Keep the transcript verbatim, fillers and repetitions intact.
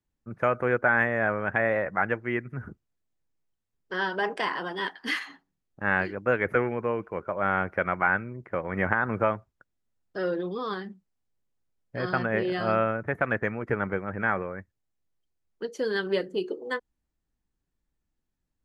Cho Toyota hay là hay bán cho Vin? À, bán cả bạn ạ. À tức là cái showroom ô tô của cậu là kiểu nó bán kiểu nhiều hãng đúng không? Ừ, đúng rồi. Thế sau À, này thì uh, ờ, thế sau này thấy môi trường làm việc nó thế nào rồi? môi trường làm việc thì cũng